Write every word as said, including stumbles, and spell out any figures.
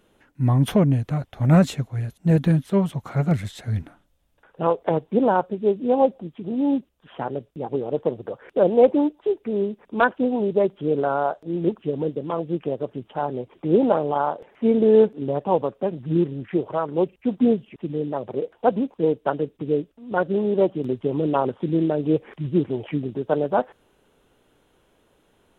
망초네다 도나치고야 내든 소소 가가를 차기나 어 빌라 피게 영어 지금 샤는 야고 여러 때부터 내든 지기 마킹이데 제라 룩제먼데 망지게가 피차네 대나라 실르 레토버터 기르쇼라 로추비 지네나 버레 다디 단데게 마킹이데 제르제먼 나는 실르만게 기지는 쉬는데 살아다